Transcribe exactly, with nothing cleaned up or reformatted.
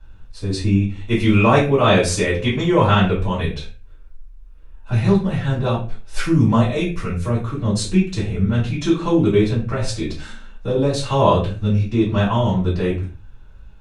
Says he, if you like what I have said, give me your hand upon it. I held my hand up through my apron, for I could not speak to him, and he took hold of it and pressed it, though less hard than he did my arm the day